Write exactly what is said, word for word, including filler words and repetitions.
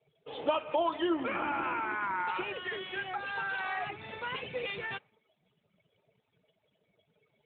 It's not for you. Ah! Goodbye.